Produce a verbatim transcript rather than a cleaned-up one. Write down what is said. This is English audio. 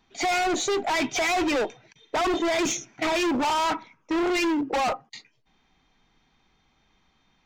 Tell should I tell you? Don't play, play war during work.